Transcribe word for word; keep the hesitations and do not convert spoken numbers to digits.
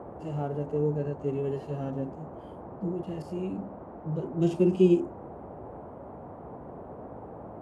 से हार जाते हैं, वो कहता है तेरी वजह से हार जाते हैं। तो कुछ ऐसी बचपन की